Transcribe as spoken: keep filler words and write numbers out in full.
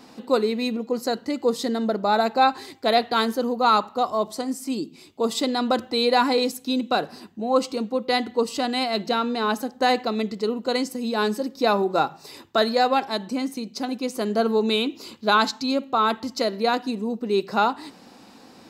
बिल्कुल, ये भी बिल्कुल सत्य है। क्वेश्चन नंबर बारह का करेक्ट आंसर होगा आपका ऑप्शन सी। क्वेश्चन नंबर तेरह है स्क्रीन पर, मोस्ट इंपोर्टेंट क्वेश्चन है, एग्जाम में आ सकता है, कमेंट जरूर करें सही आंसर क्या होगा। पर्यावरण अध्ययन शिक्षण के संदर्भ में राष्ट्रीय पाठ्यचर्या की रूपरेखा